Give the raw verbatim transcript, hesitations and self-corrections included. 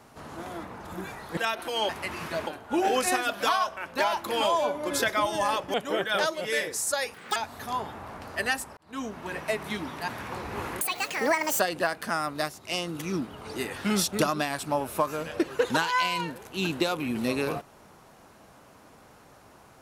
Dot com. Who'shype dot com. Go check out Old Hot Boy. New element site dot com. And that's new with an N U. New element site dot com. That's N U. Yeah. Dumbass motherfucker. Not N E W, nigga.